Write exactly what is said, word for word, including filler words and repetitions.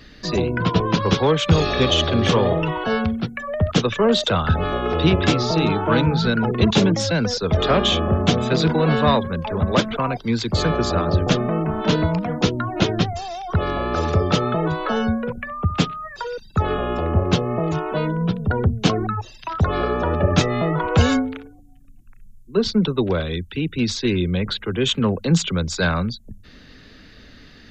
C. Proportional pitch control. For the first time, P P C brings an intimate sense of touch and physical involvement to an electronic music synthesizer. Listen to the way P P C makes traditional instrument sounds